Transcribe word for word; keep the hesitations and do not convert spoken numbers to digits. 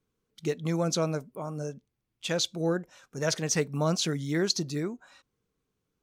get new ones on the on the chessboard, but that's going to take months or years to do.